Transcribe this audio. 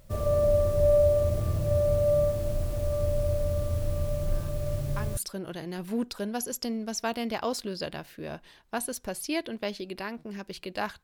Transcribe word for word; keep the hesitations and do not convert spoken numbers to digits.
Angst drin oder in der Wut drin? Was ist denn, was war denn der Auslöser dafür? Was ist passiert und welche Gedanken habe ich gedacht,